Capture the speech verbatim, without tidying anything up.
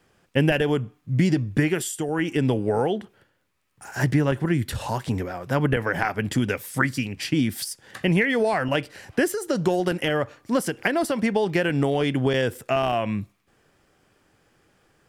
and that it would be the biggest story in the world, I'd be like, what are you talking about? That would never happen to the freaking Chiefs. And here you are. Like, this is the golden era. Listen, I know some people get annoyed with, um,